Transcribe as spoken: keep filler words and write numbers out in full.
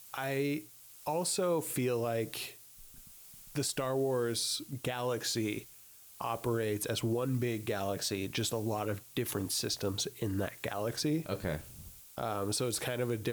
I also feel like the Star Wars galaxy operates as one big galaxy, just a lot of different systems in that galaxy. Okay. Um, so it's kind of a